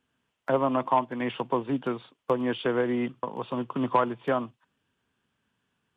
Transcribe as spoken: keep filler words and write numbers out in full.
edhe në kampin e ish opozitës për një qeveri ose një koalicion